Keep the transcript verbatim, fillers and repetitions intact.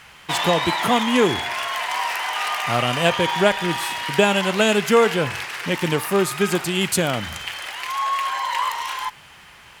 It's called Become You, out on Epic Records. They're down in Atlanta, Georgia, making their first visit to E-Town.